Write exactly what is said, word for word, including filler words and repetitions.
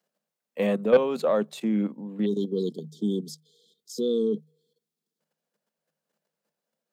And those are two really, really good teams. So